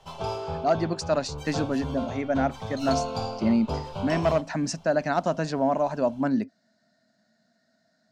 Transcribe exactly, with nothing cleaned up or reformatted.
الاوديو بوكس ترى تجربه جدا رهيبه. انا عارف كثير ناس يعني ما هي مره متحمستها، لكن عطها تجربه مره واحده واضمن لك